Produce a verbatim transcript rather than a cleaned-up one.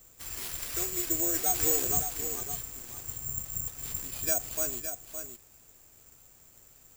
Don't need to worry about rolling it up too much. You should have plenty, have plenty.